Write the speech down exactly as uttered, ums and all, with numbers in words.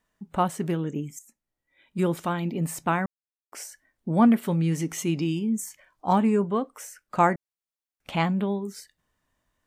possibilities. You'll find inspiring books, wonderful music C Ds, audiobooks, card, candles,